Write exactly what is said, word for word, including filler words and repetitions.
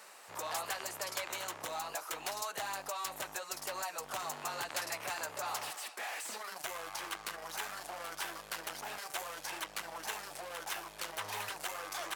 Данность на не мелком, нахуй мудаков, отдалу тела мелком, молодой на канатом. Теперь заливайте, заливайте, заливайте, заливайте, заливайте.